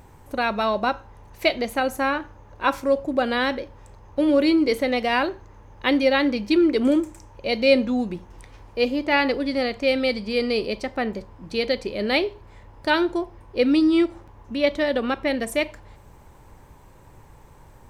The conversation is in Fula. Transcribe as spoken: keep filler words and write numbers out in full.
Tra Baobab feɗɗe salsa afro kubanaɓe umurinde Sénégal andirande jimde mum e den duuɓi e hitande ujunere temedde jeenayyi e capanɗe jeetati e nayyi kanko e miñiko biyeteɗo Mapenda Seck